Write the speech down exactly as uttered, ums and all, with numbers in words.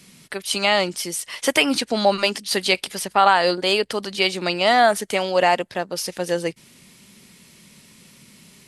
que eu tinha antes. Você tem, tipo, um momento do seu dia que você fala, ah, eu leio todo dia de manhã, você tem um horário pra você fazer as leituras?